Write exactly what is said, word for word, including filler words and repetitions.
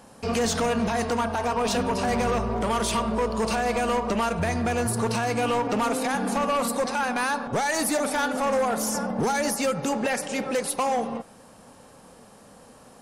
জিজ্ঞেস করেন ভাই তোমার টাকা পয়সা কোথায় গেল, তোমার সম্পদ কোথায় গেল, তোমার ব্যাংক ব্যালেন্স কোথায় গেল, তোমার ফ্যান ফলোয়ার্স কোথায় man? Where is your fan followers? Where is your duplex triplex home?